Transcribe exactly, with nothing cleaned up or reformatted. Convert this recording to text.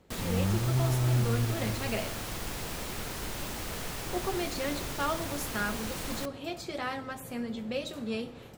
direito do consumidor durante a greve. O comediante Paulo Gustavo decidiu retirar uma cena de beijo gay